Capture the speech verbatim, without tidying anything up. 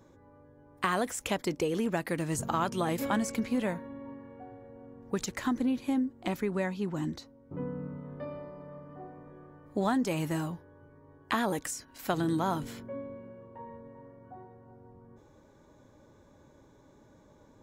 Alex kept a daily record of his odd life on his computer, which accompanied him everywhere he went. One day, though, Alex fell in love.